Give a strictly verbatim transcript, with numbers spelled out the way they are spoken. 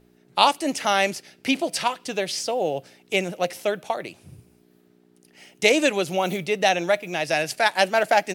Oftentimes, people talk to their soul in like third party. David was one who did that and recognized that. As, fa- as a matter of fact, in